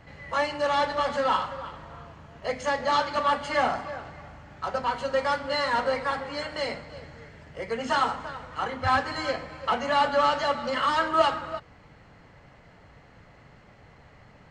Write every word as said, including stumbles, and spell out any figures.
මහින්ද රාජපක්ෂලා එක්සත් ජාතික පක්ෂය අද පක්ෂ දෙකක් නෑ අද එකක් තියෙන්නේ. ඒක නිසා හරි පැහැදිලි අධිරාජ්‍යවාදයක් මේ ආණ්ඩුවක්